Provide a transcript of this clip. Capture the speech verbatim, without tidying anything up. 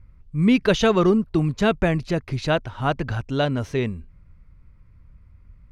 मी कशावरून तुमच्या पँटच्या खिशात हात घातला नसेन.